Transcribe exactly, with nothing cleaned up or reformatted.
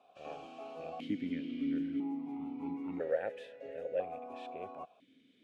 uh, keeping it under, under wraps without letting it escape.